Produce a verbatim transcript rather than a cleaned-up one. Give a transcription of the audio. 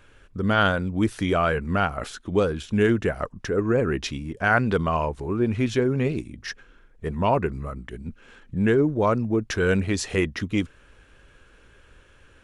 The man with the iron mask was, no doubt, a rarity and a marvel in his own age. In modern London, no one would turn his head to give